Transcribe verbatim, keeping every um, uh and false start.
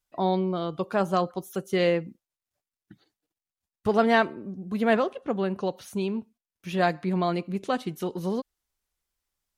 On dokázal v podstate... Podľa mňa bude mať veľký problém Klopp s ním, že ak by ho mal niek vytlačiť zo, zo